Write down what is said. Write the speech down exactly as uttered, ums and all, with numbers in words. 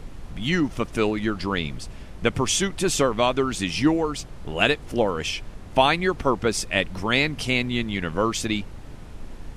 you fulfill your dreams. The pursuit to serve others is yours. Let it flourish. Find your purpose at Grand Canyon University.